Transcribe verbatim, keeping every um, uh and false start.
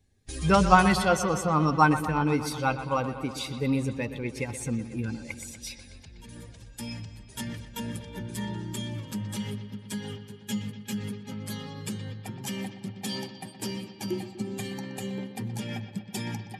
Do dvanaest časova sa vama Bane Stevanović, Žarko Vladetić, Deniza Petrović, ja sam Ivana Vesić.